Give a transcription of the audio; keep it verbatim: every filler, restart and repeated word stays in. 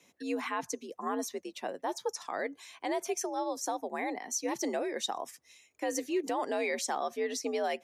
You have to be honest with each other. That's what's hard. And that takes a level of self-awareness. You have to know yourself, because if you don't know yourself, you're just going to be like,